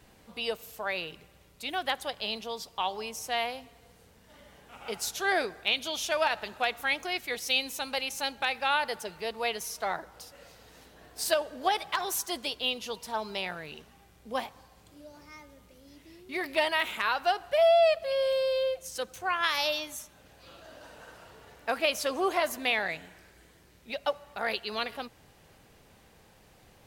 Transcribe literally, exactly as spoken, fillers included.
Be afraid. Do you know that's what angels always say? It's true. Angels show up, and quite frankly, if you're seeing somebody sent by God, it's a good way to start. So what else did the angel tell Mary? What? You'll have a baby. You're gonna have a baby. Surprise. Okay, so who has Mary? You, oh, all right, you want to come?